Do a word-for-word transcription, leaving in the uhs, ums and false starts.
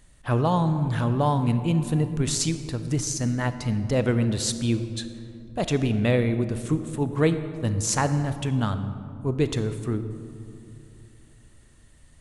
How long, how long in infinite pursuit of this and that endeavour and dispute? Better be merry with the fruitful grape than sadden after none, or bitter fruit.